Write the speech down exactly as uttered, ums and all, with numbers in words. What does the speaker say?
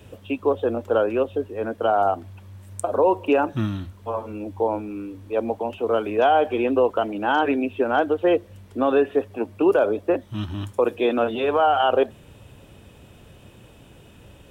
los chicos en nuestra diócesis, en nuestra parroquia, mm. con, con, digamos, con su realidad, queriendo caminar y misionar, entonces nos desestructura, ¿viste? Uh-huh. Porque nos lleva a... Rep-